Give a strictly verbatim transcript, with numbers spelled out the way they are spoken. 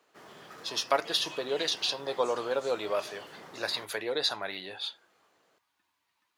Sus partes superiores son de color verde oliváceo y las inferiores amarillas.